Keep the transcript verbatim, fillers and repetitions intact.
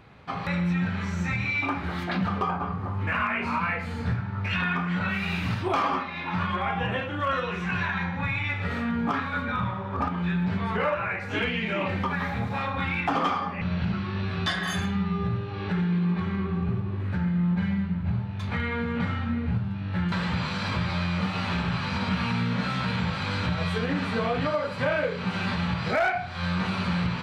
Nice. Nice. Drive that head through early. Good. Nice. There you go. Nice and easy on yours. Go.